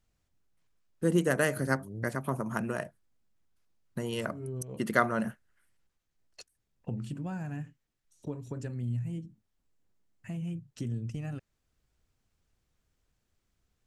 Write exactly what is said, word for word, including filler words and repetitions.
เพื่อที่จะได้กระชับอืมกระชับความสัมพันธ์ด้วยในแบบคือกิจกรรมเราเนี่ยผมคิดว่านะควรควรจะมีให้ให้ให้กินที่นั่นเลย